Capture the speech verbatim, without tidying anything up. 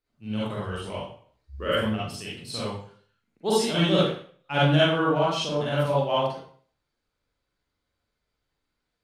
no cover as well. Right. If I'm not mistaken. So we'll see. I mean, look, I've never watched an N F L wild